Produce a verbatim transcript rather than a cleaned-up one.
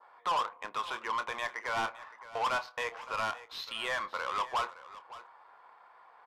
Entonces yo me tenía que quedar horas extra siempre, lo cual